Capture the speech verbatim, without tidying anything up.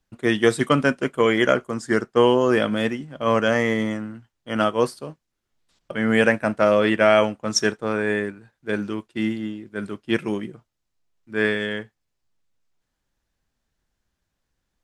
Que yo estoy contento de que voy a ir al concierto de Ameri ahora en, en agosto. A mí me hubiera encantado ir a un concierto del, del Duki, del Duki Rubio. De,